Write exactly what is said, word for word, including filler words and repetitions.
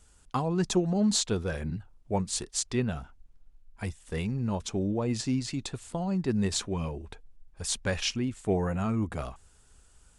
Our little monster, then, wants its dinner, a thing not always easy to find in this world, especially for an ogre.